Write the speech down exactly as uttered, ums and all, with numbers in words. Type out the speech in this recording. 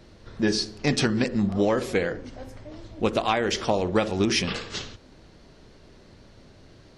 this intermittent warfare, what the Irish call a revolution.